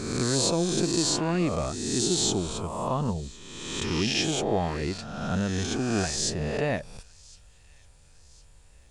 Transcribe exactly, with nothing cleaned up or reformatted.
The result of this labour is a sort of funnel, to each as wide and a little less in depth.